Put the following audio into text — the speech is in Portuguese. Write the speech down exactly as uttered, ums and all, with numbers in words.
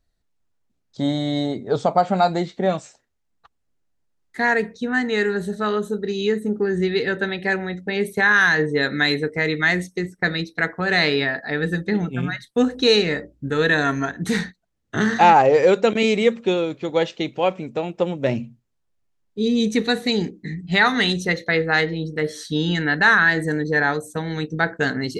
que eu sou apaixonado desde criança. Cara, que maneiro. Você falou sobre isso. Inclusive, eu também quero muito conhecer a Ásia, mas eu quero ir mais especificamente para a Coreia. Aí você me pergunta, Uhum. mas por quê? Dorama. Ah, eu, eu também iria, porque eu, que eu gosto de K-pop, então tamo bem. E, tipo assim, realmente as paisagens da China, da Ásia no geral, são muito bacanas.